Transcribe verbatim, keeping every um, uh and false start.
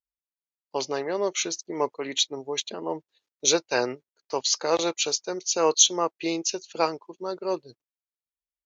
Oznajmiono wszystkim okolicznym włościanom, że ten, kto wskaże przestępcę, otrzyma pięćset franków nagrody.